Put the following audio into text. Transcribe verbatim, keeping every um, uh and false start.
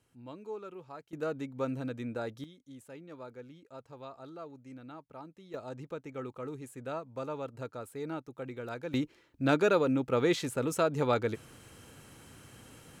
ಮಂಗೋಲರು ಹಾಕಿದ ದಿಗ್ಬಂಧನದಿಂದಾಗಿ ಈ ಸೈನ್ಯವಾಗಲೀ ಅಥವಾ ಅಲ್ಲಾವುದ್ದೀನನ ಪ್ರಾಂತೀಯ ಅಧಿಪತಿಗಳು ಕಳುಹಿಸಿದ ಬಲವರ್ಧಕ ಸೇನಾತುಕಡಿಗಳಾಗಲೀ ನಗರವನ್ನು ಪ್ರವೇಶಿಸಲು ಸಾಧ್ಯವಾಗಲಿಲ್ಲ.